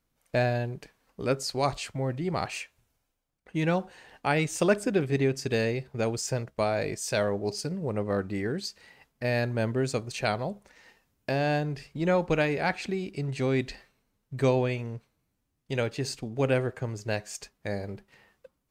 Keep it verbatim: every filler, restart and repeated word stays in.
and let's watch more Dimash. You know, I selected a video today that was sent by Sarah Wilson, one of our dears and members of the channel. And, you know, but I actually enjoyed going, you know, just whatever comes next and